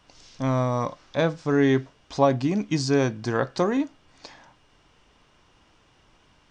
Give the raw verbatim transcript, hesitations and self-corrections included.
uh, every plugin is a directory,